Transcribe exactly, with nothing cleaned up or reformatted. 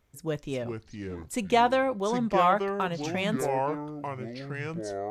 with you. With you. Together, we'll Together, embark on a we'll trans- embark on a trans-